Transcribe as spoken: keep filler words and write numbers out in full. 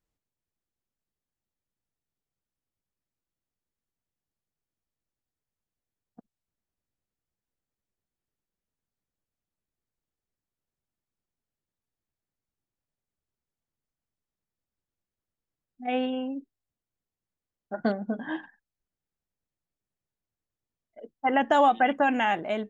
Hay... Se lo tomo personal, el